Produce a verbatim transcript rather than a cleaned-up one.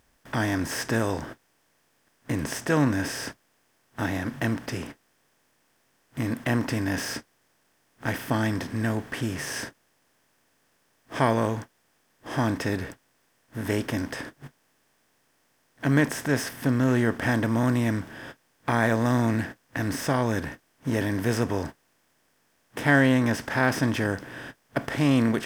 I am still. In stillness, I am empty. In emptiness, I find no peace. Hollow, haunted, vacant. Amidst this familiar pandemonium, I alone am solid, yet invisible, carrying as passenger a pain which